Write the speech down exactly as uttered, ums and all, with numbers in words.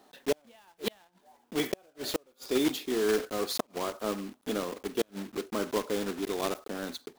Yeah, yeah, yeah. We've got every sort of stage here, or somewhat. Um, you know, again, with my book, I interviewed a lot of parents, but